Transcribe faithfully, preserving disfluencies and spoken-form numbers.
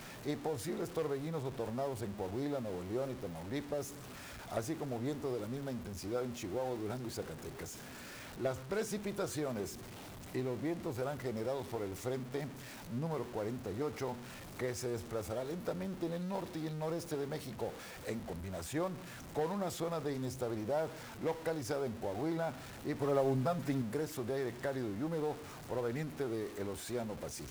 y posibles torbellinos o tornados en Coahuila, Nuevo León y Tamaulipas, así como viento de la misma intensidad en Chihuahua, Durango y Zacatecas. Las precipitaciones y los vientos serán generados por el frente número cuarenta y ocho, que se desplazará lentamente en el norte y el noreste de México, en combinación con una zona de inestabilidad localizada en Coahuila y por el abundante ingreso de aire cálido y húmedo proveniente del Océano Pacífico.